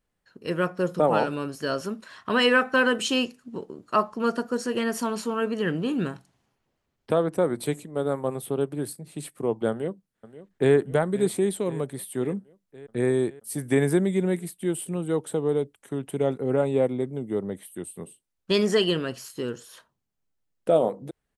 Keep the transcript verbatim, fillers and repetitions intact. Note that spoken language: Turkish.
Evrakları Tamam. toparlamamız lazım. Ama evraklarda bir şey aklıma takılırsa gene sana sorabilirim, değil mi? Tabii tabii çekinmeden bana sorabilirsin. Hiç problem yok. Ee, ben bir de şeyi sormak istiyorum. Ee, siz denize mi girmek istiyorsunuz yoksa böyle kültürel öğren yerlerini mi görmek istiyorsunuz? Denize girmek istiyoruz. Tamam.